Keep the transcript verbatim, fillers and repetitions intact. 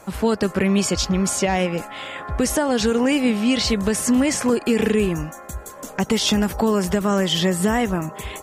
Фото при місячнім сяйві, писала журливі вірші без смислу і рим. А те, що навколо здавалось вже зайвим,